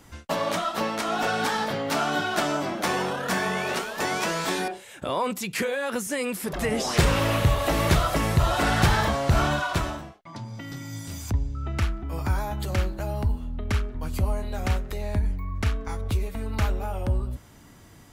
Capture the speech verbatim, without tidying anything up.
Und die Chöre singen für dich.